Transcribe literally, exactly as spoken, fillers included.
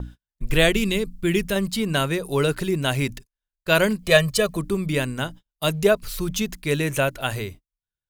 ग्रॅडीने पीडितांची नावे ओळखली नाहीत कारण त्यांच्या कुटुंबीयांना अद्याप सूचित केले जात आहे.